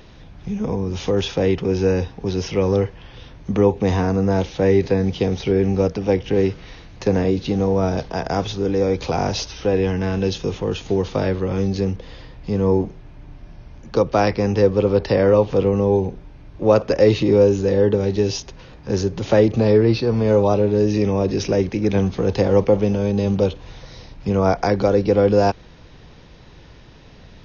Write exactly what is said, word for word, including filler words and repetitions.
You know, the first fight was a was a thriller. Broke my hand in that fight and came through and got the victory. Tonight, you know, I, I absolutely outclassed Freddie Hernandez for the first four or five rounds, and you know, got back into a bit of a tear up. I don't know what the issue is there. Do I just is it the fighting Irish in me or what it is? You know, I just like to get in for a tear up every now and then, but you know, I, I got to get out of that.